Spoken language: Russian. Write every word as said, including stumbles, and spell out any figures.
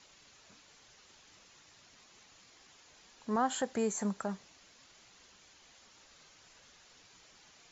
маша песенка